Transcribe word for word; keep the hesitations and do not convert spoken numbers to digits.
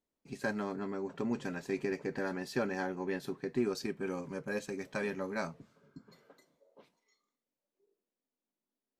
Quizás no, no me gustó mucho, no sé si quieres que te la mencione, es algo bien subjetivo, sí, pero me parece que está bien logrado.